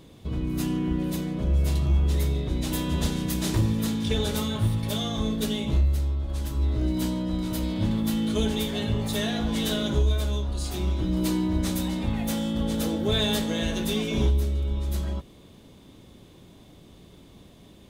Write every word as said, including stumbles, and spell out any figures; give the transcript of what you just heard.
Killing off company. Couldn't even tell you who I hope to see, or where I'd rather be.